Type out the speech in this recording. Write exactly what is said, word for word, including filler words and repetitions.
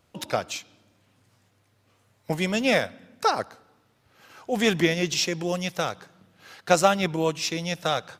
spotkać. Mówimy nie. Tak. Uwielbienie dzisiaj było nie tak. Kazanie było dzisiaj nie tak.